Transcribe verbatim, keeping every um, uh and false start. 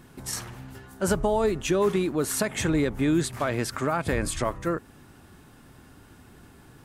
As a boy, Jody was sexually abused by his karate instructor